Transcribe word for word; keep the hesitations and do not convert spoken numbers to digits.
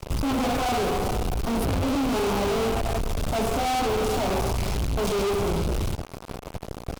As God is of the